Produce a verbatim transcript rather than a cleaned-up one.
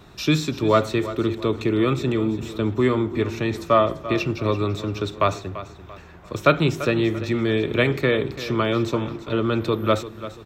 Trzy sytuacje, w których to kierujący nie ustępują pierwszeństwa pieszym przechodzącym przez pasy. W ostatniej scenie widzimy rękę trzymającą elementy odblasku.